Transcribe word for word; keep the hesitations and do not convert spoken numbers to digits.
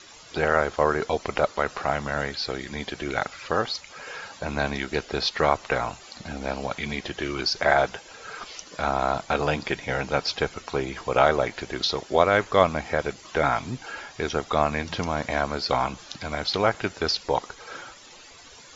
There I've already opened up my primary, so you need to do that first, and then you get this drop down, and then what you need to do is add uh, a link in here, and that's typically what I like to do. So what I've gone ahead and done is I've gone into my Amazon and I've selected this book.